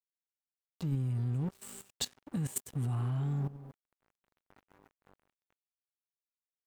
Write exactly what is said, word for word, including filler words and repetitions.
Die Luft ist warm.